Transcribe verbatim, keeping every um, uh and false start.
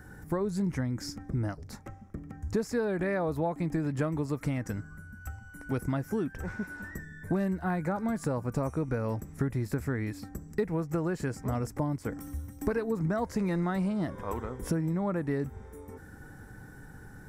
Frozen drinks melt. Just the other day I was walking through the jungles of Canton with my flute when I got myself a Taco Bell Fruitista Freeze. It was delicious, not a sponsor, but it was melting in my hand. Oh no. So you know what I did?